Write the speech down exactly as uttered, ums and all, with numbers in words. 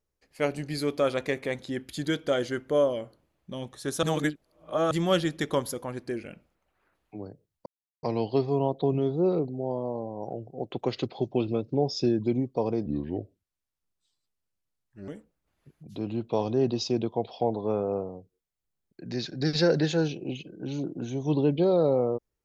Faire du biseautage à quelqu'un qui est petit de taille, je vais pas. Donc, c'est ça. Donc, ah, dis-moi, j'étais comme ça quand j'étais jeune. Ouais. Alors, revenons à ton neveu, moi, en, en tout cas, je te propose maintenant, c'est de lui parler de vous, Oui. de lui parler et d'essayer de comprendre. euh, Déjà, déjà, déjà, je, je, je- je voudrais bien. euh,